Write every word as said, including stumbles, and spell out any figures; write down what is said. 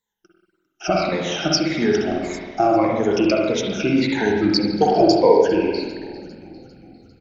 Fachlich hat sie viel drauf, aber ihre didaktischen Fähigkeiten sind noch ausbaufähig.